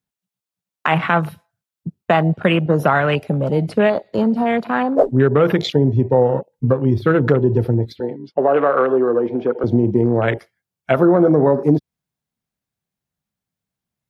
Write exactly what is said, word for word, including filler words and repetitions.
I have been pretty bizarrely committed to it the entire time. We are both extreme people, but we sort of go to different extremes. A lot of our early relationship was me being like, everyone in the world in